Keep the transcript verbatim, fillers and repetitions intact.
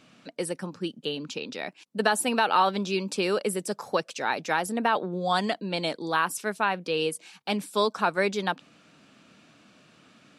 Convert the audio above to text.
is a complete game changer. The best thing about Olive and June too is it's a quick dry. Dries in about one minute, lasts for five days, and full coverage in up